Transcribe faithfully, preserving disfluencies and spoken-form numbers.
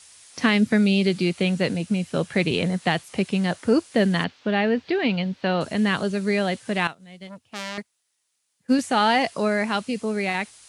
time for me to do things that make me feel pretty. And if that's picking up poop, then that's what I was doing. And so, and that was a reel I put out, and I didn't care who saw it or how people react